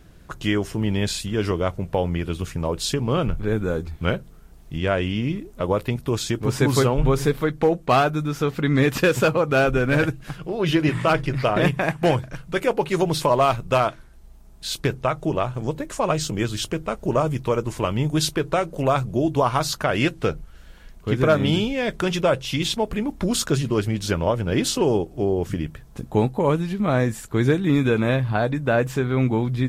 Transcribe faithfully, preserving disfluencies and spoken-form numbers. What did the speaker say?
porque o Fluminense ia jogar com o Palmeiras no final de semana. Verdade. Né? E aí, agora tem que torcer por você Fusão. Foi, você foi poupado do sofrimento dessa rodada, né? Hoje ele tá que tá, hein? Bom, daqui a pouquinho vamos falar da espetacular, vou ter que falar isso mesmo, espetacular vitória do Flamengo, espetacular gol do Arrascaeta, que para mim é candidatíssimo ao Prêmio Puskás de dois mil e dezenove, não é isso, ô, ô Felipe? Concordo demais, coisa linda, né? Raridade você ver um gol de